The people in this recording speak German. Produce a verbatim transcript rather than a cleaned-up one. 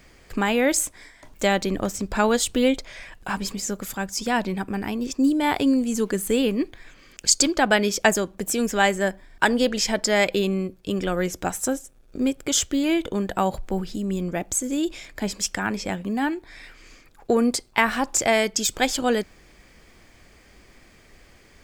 Myers, der den Austin Powers spielt, habe ich mich so gefragt, so, ja, den hat man eigentlich nie mehr irgendwie so gesehen. Stimmt aber nicht, also beziehungsweise angeblich hat er in Inglourious Basterds mitgespielt und auch Bohemian Rhapsody, kann ich mich gar nicht erinnern. Und er hat äh, die Sprechrolle